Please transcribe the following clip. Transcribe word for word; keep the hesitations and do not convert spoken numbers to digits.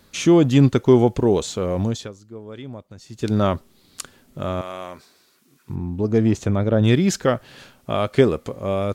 Еще один такой вопрос. Мы сейчас говорим относительно э, благовестия на грани риска. Кэлеб,